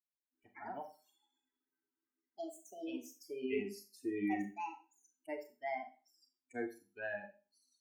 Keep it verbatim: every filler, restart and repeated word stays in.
to health is to is to is to go to vets, go to vets, go to vets,